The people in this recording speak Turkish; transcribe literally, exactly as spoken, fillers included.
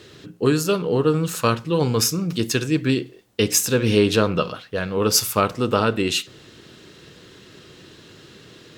O yüzden oranın farklı olmasının getirdiği bir ekstra bir heyecan da var. Yani orası farklı, daha değişik.